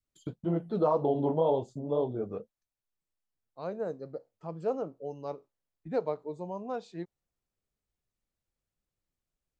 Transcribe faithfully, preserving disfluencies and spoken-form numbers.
Sütlü mütlü daha dondurma havasında oluyordu. Aynen. Ya, be- tabii canım onlar. Bir de bak o zamanlar şey